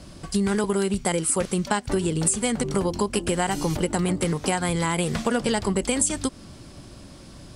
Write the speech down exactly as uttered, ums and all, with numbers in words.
y no logró evitar el fuerte impacto y el incidente provocó que quedara completamente noqueada en la arena, por lo que la competencia tuvo